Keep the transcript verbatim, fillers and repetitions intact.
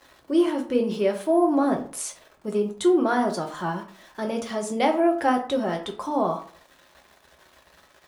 We have been here four months, within two miles of her, and it has never occurred to her to call.